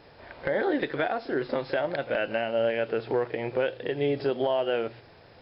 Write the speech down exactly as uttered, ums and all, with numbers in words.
Apparently the capacitors don't sound that bad now that I got this working, but it needs a lot of